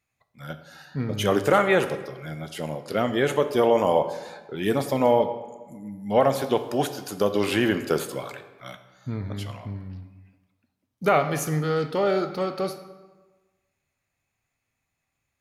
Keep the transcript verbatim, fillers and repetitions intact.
Ne? Znači, ali trebam vježbati to, ne? Znači, ono, trebam vježbati, jer ono, jednostavno moram se dopustiti da doživim te stvari. Ne? Znači, ono... Da, mislim, to je, to, to,